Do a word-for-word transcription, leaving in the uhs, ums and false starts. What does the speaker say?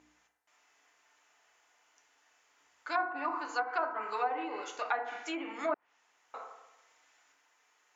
Как Леха за кадром говорила, что А четыре мой.